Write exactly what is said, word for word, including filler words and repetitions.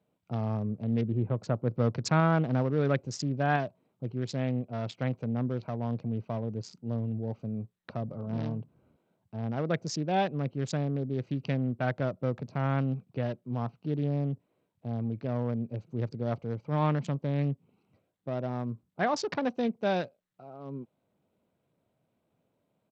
um, and maybe he hooks up with Bo-Katan, and I would really like to see that. Like you were saying, uh, strength in numbers. How long can we follow this lone wolf and cub around? And I would like to see that. And like you're saying, maybe if he can back up Bo-Katan, get Moff Gideon, and we go, and if we have to go after Thrawn or something. But um, I also kind of think that um,